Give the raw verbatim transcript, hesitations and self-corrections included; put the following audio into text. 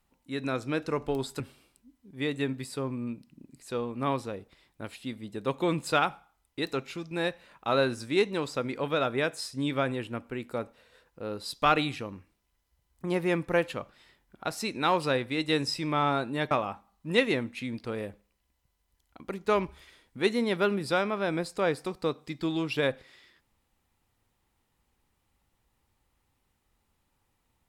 jedna z metropol Viedeň by som chcel naozaj navštíviť. A dokonca je to čudné, ale s Viedňou sa mi oveľa viac sníva, než napríklad e, s Parížom. Neviem prečo. Asi naozaj Viedeň si ma nejaká... Neviem, čím to je. A pritom Viedeň je veľmi zaujímavé mesto aj z tohto titulu, že